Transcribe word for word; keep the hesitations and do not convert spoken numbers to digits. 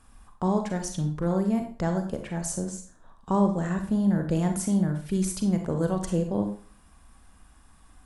all dressed in brilliant, delicate dresses, all laughing or dancing or feasting at the little table.